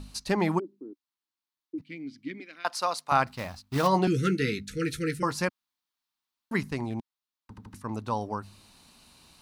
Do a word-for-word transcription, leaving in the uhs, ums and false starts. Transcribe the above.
It's Timmy Whispers, King's Give Me the Hot Sauce podcast. The all-new Hyundai twenty twenty-four Santa. Everything you need from the dull work.